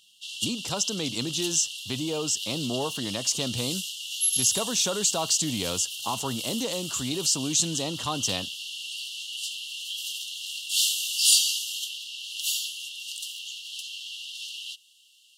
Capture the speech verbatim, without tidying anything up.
Need custom-made images, videos, and more for your next campaign? Discover Shutterstock Studios, offering end-to-end creative solutions and content.